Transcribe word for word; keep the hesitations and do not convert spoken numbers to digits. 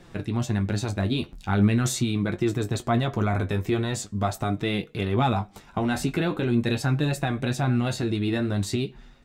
invertimos en empresas de allí. Al menos si invertís desde España, pues la retención es bastante elevada. Aún así, creo que lo interesante de esta empresa no es el dividendo en sí,